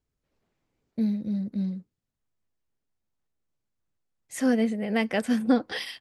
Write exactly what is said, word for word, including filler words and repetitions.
うんうんうん。そうですね。なんかその